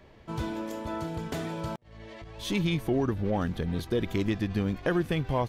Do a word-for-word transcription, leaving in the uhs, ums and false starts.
Sheehy Ford of Warrenton is dedicated to doing everything possible